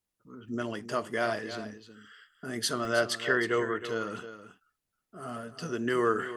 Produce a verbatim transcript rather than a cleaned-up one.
mentally tough guys, and I think some of that's carried over to uh, to the newer